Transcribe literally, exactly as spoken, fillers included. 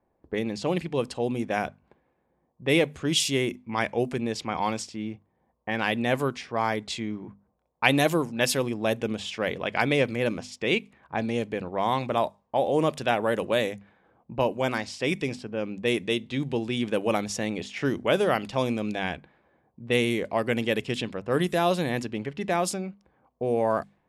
been. And so many people have told me that they appreciate my openness, my honesty, and I never tried to, I never necessarily led them astray. Like, I may have made a mistake, I may have been wrong, but I'll I'll own up to that right away. But when I say things to them, they they do believe that what I'm saying is true. Whether I'm telling them that they are going to get a kitchen for thirty thousand dollars and it ends up being fifty thousand dollars, or